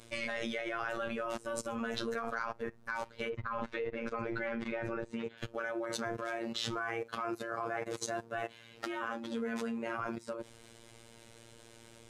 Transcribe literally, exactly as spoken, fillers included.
Hey, yeah, y'all, I love y'all so, so much. Look out for outfit, outfit, outfit things on the gram if you guys want to see what I wore to my brunch, my concert, all that good stuff. But yeah, I'm just rambling now. I'm so